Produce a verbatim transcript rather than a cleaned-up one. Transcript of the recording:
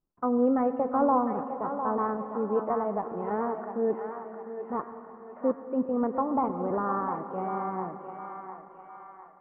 เอางี้ไหมแกก็ลองแบบจัดตารางชีวิตอะไรแบบเนี้ยคือแบบคือจริงๆมันต้องแบ่งเวลาแก